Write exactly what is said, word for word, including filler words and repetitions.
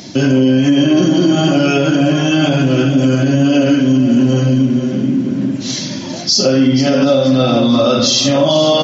سيدنا الشام